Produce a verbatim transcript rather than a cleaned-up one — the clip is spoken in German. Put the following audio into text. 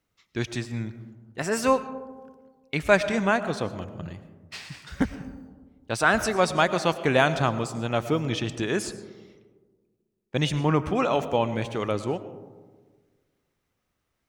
Durch diesen, das ist so, ich verstehe Microsoft manchmal nicht. Das Einzige, was Microsoft gelernt haben muss in seiner Firmengeschichte ist, wenn ich ein Monopol aufbauen möchte oder so,